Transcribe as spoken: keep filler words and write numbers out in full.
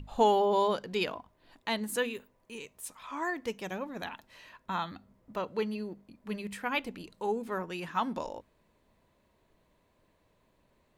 whole deal. And so you, it's hard to get over that. Um, but when you when you try to be overly humble,